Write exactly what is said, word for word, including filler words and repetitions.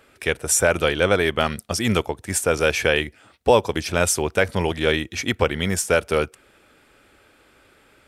kérte szerdai levelében az indokok tisztázásáig Palkovics László technológiai és ipari minisztertől